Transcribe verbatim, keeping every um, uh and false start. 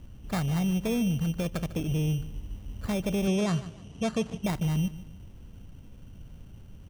ก่อนหน้านี้ก็ยังทำตัวปกติดีใครจะได้รู้ล่ะว่าเขาคิดแบบนั้น